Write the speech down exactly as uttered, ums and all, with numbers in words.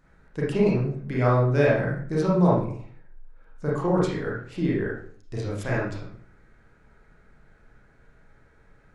The king, beyond there, is a mummy. The courtier, here, is a phantom.